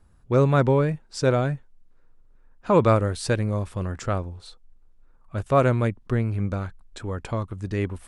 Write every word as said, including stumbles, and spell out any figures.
"Well, my boy," said I, "how about our setting off on our travels?" I thought I might bring him back to our talk of the day before.